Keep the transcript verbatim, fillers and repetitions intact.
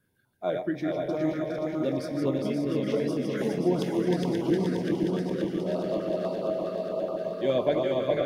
I appreciate you. Let me see. Let me see. Yo, if I can, if I can.